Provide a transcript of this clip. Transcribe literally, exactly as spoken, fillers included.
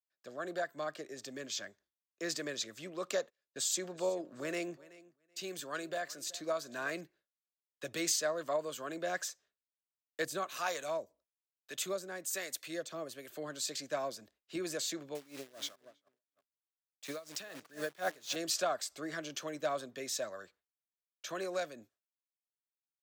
The running back market is diminishing. Is diminishing. If you look at the Super Bowl winning teams' running backs since two thousand nine, the base salary of all those running backs, it's not high at all. The two thousand nine Saints, Pierre Thomas making four hundred sixty thousand dollars. He was their Super Bowl leading rusher. twenty ten Green Bay Packers, James Starks, three hundred twenty thousand dollars base salary. twenty eleven